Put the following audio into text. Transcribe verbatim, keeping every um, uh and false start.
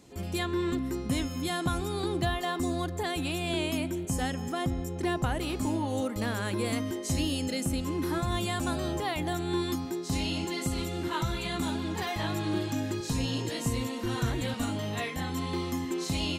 नित्यं दिव्यमङ्गलमूर्तये सर्वत्र परिपूर्णाय श्रीनृसिंहाय मङ्गलम् श्रीनृसिंहाय मङ्गलम् श्रीनृसिंहाय मङ्गलम् श्री